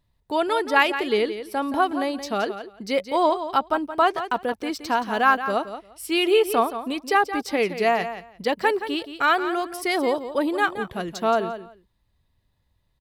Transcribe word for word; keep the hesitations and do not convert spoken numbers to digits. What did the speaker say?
कोनो जाति लेल सम्भव नहि छल जे ओ अपन पद आ प्रतिष्ठा हरा कऽ सीढ़ीसँ नीचा पिछड़ि जाय, जखन कि आन लोक सेहो ओहिना उठल छल।